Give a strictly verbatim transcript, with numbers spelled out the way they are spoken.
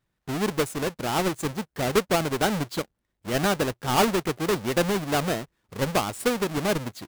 Tour பஸ்ல travel செஞ்சு கடுப்பானதுதான் மிச்சம். ஏன்னா அதுல கால் வைக்க கூட இடமே இல்லாம ரொம்ப அசௌகரியமா இருந்துச்சு.